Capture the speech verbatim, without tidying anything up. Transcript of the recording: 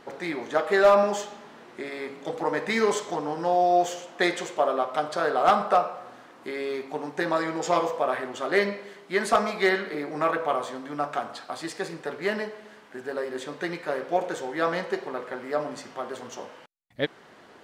Ya quedamos eh, comprometidos con unos techos para la cancha de la Danta, eh, con un tema de unos aros para Jerusalén y en San Miguel eh, una reparación de una cancha. Así es que se interviene desde la Dirección Técnica de Deportes, obviamente con la Alcaldía Municipal de Sonsón.